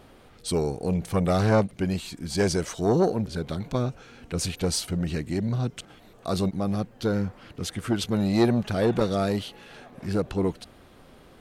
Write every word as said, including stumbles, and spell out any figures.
So, und von daher bin ich sehr, sehr froh und sehr dankbar, dass sich das für mich ergeben hat. Also man hat äh, das Gefühl, dass man in jedem Teilbereich dieser Produktion